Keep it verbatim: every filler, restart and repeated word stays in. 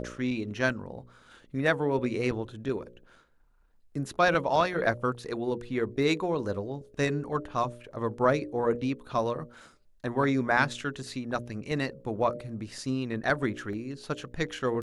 tree in general, you never will be able to do it. In spite of all your efforts, it will appear big or little, thin or tough, of a bright or a deep color, and were you master to see nothing in it but what can be seen in every tree, such a picture would